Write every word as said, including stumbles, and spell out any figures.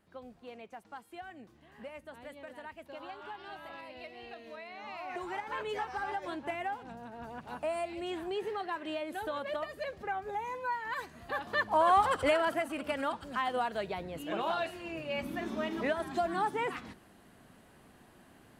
con quien echas pasión. De estos Ay, tres personajes que bien conoces. Ay, qué lindo fue. Tu gran amigo Pablo Montero, el mismísimo Gabriel no Soto. No me metas en problemas. O le vas a decir que no a Eduardo Yáñez. No, sí, este es bueno. ¿Los conoces?